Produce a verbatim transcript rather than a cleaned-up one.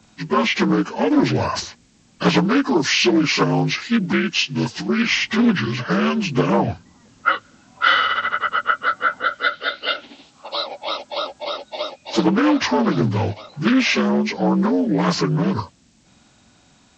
best to make others laugh. As a maker of silly sounds, he beats the Three Stooges hands down. For the male ptarmigan, though, these sounds are no laughing matter.